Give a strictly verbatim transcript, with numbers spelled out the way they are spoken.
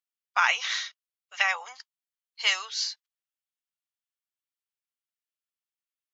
baich, fewn, huws.